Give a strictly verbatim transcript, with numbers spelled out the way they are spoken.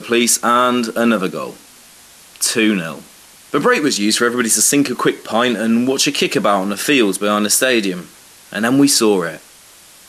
police, and another goal. two nil. The break was used for everybody to sink a quick pint and watch a kickabout on the fields behind the stadium. And then we saw it.